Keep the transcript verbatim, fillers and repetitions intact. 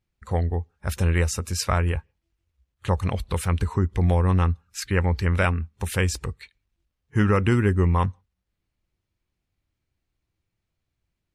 Kongo efter en resa till Sverige. Klockan åtta femtiosju på morgonen skrev hon till en vän på Facebook. Hur har du det, gumman?